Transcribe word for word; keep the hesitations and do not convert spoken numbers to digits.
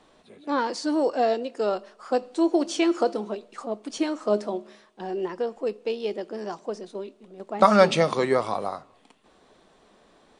那师父，呃，那个和租户签合同和和不签合同，呃，哪个会背业的更少，或者说有没有关系？当然签合约好了。